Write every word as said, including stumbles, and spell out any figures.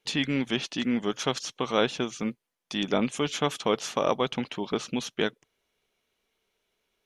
Die heutigen wichtigen Wirtschaftsbereiche sind die Landwirtschaft, Holzverarbeitung, Tourismus, Bergbau.